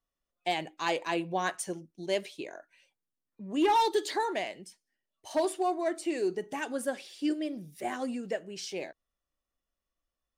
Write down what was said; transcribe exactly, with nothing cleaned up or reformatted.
and I, I want to live here. We all determined post-World War Two that that was a human value that we shared.